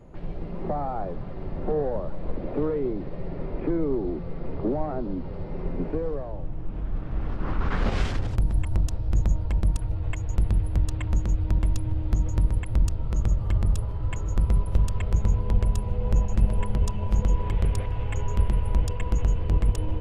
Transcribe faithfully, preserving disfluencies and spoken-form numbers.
Five, four, three, two, one, zero.